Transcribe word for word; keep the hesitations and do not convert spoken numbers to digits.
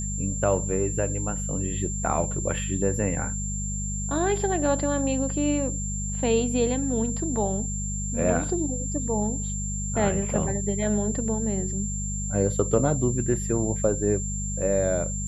em talvez animação digital, que eu gosto de desenhar. Ai, que legal. Eu tenho um amigo que fez e ele é muito bom. É. Muito, muito bom. Ah, Sério, o então. trabalho dele é muito bom mesmo. Aí eu só tô na dúvida se eu vou fazer é,